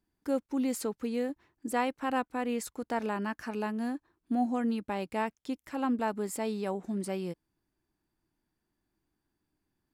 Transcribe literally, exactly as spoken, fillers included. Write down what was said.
गो पुलिस सौफैयो जाय फारा फारि स्कुटार लाना खारलाङो महरनि बाइगा किक खालामब्लाबो जायैयाव हमजायो.